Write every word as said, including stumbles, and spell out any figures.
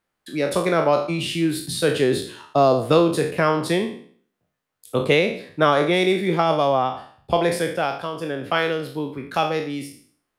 We are talking about issues such as uh, vote accounting. Okay. Now, again, if you have our public sector accounting and finance book, we cover these